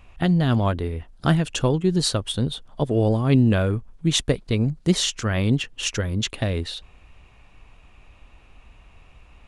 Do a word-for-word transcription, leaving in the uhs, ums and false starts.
And now, my dear, I have told you the substance of all I know respecting this strange, strange case.